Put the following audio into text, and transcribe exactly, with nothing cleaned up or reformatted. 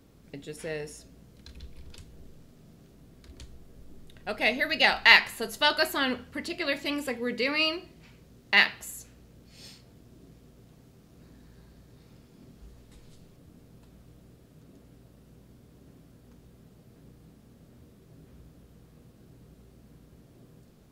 It just is. Okay, here we go. X. Let's focus on particular things like we're doing. X.